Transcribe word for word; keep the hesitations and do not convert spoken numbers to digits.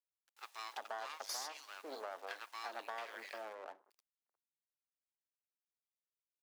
about, about above sea level, level and about an area.